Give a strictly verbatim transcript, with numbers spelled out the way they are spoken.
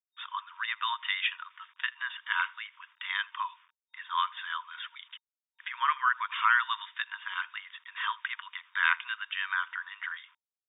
on the rehabilitation of the fitness athlete with Dan Pope is on sale this week. If you want to work with higher level fitness athletes and help people get back into the gym after an injury,